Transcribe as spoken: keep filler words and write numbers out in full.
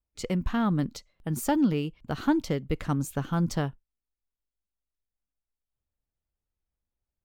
to empowerment, and suddenly the hunted becomes the hunter.